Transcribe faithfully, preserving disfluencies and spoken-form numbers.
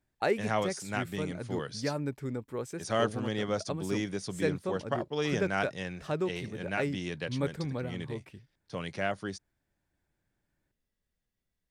and how it's not being enforced. It's hard for many of us to believe this will be enforced properly and not in a, and not be a detriment to the community. Tony Caffrey.